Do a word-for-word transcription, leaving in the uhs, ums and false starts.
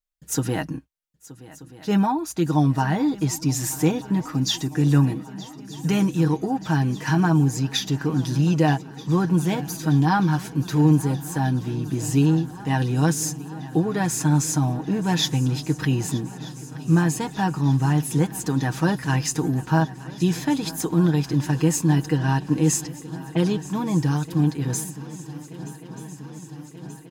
zu werden. Clémence de Grandval ist dieses seltene Kunststück gelungen. Denn ihre Opern, Kammermusikstücke und Lieder wurden selbst von namhaften Tonsetzern wie Bizet, Berlioz oder Saint-Saëns überschwänglich gepriesen. Mazeppa Grandvals letzte und erfolgreichste Oper, die völlig zu Unrecht in Vergessenheit geraten ist, erlebt nun in Dortmund ihres